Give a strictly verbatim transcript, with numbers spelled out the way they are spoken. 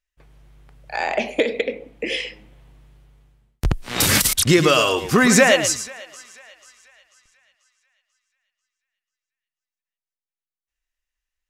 Gibbo presents